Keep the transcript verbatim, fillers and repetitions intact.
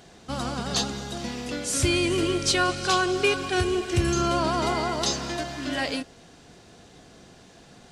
Xin cho con biết ơn thưa lạy